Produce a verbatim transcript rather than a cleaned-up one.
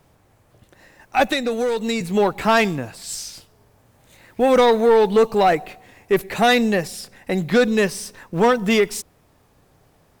I think the world needs more kindness. What would our world look like if kindness and goodness weren't the exception?